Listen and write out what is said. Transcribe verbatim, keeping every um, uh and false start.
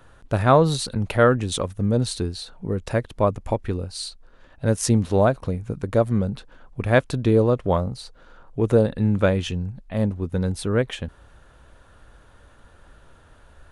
The houses and carriages of the ministers were attacked by the populace, and it seemed likely that the government would have to deal at once with an invasion and with an insurrection.